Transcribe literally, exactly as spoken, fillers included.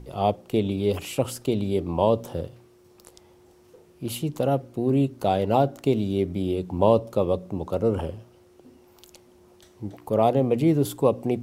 आपके लिए, हर शख्स के लिए मौत है, इसी तरह पूरी कायनात के लिए भी एक मौत का वक्त मुकर्रर है। कुरान मजीद उसको अपनी